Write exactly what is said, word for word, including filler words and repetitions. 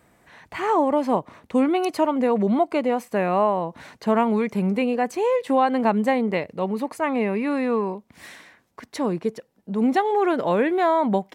다 얼어서 돌멩이처럼 되어 못 먹게 되었어요. 저랑 울 댕댕이가 제일 좋아하는 감자인데 너무 속상해요. 유유. 그쵸, 이게 농작물은 얼면 먹기